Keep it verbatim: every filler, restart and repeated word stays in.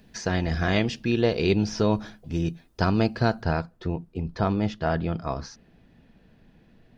seine Heimspiele ebenso wie Tammeka Tartu im Tamme-Stadion aus.